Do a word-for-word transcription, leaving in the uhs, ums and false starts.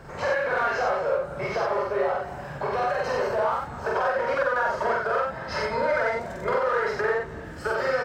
Ce penalizează ni s-a fost tăiat. Cu toate acestea, se pare că nimeni nu ne ascultă și nimeni nu dorește să fie